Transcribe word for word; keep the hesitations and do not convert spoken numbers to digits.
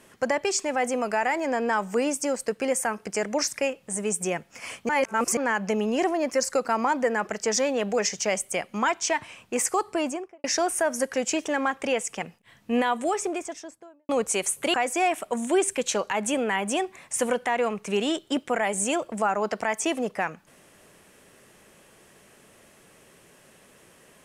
Подопечные Вадима Гаранина на выезде уступили Санкт-Петербургской «Звезде». На доминирование тверской команды на протяжении большей части матча исход поединка решился в заключительном отрезке. На восемьдесят шестой минуте встречи хозяев выскочил один на один с вратарем Твери и поразил ворота противника.